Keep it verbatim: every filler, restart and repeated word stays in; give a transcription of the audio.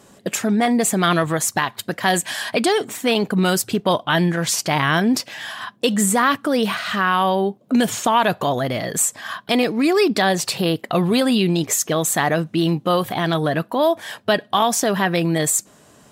a tremendous amount of respect, because I don't think most people understand exactly how methodical it is. And it really does take a really unique skill set of being both analytical, but also having this